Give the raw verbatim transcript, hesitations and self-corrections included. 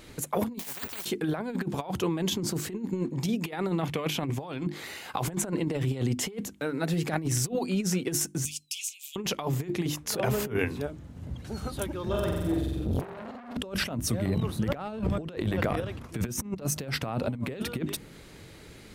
Ist auch nicht wirklich lange gebraucht, um Menschen zu finden, die gerne nach Deutschland wollen. Auch wenn es dann in der Realität äh, natürlich gar nicht so easy ist, sich diesen Wunsch auch wirklich zu erfüllen. Deutschland zu gehen, legal oder illegal. Wir wissen, dass der Staat einem Geld gibt,